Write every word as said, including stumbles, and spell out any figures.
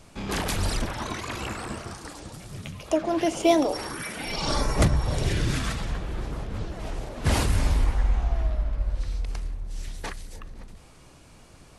O que tá acontecendo?